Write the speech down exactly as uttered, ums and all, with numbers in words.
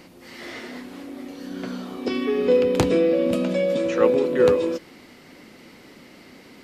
Trouble with girls.